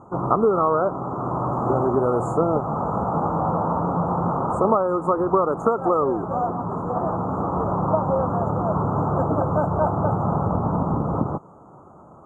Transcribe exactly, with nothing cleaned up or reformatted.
I'm doing all right. Let me get out of the sun. Somebody looks like they brought a truckload.